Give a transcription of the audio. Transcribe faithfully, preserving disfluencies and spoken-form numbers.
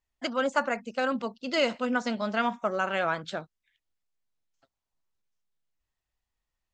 te pones a practicar un poquito y después nos encontramos por la revancha.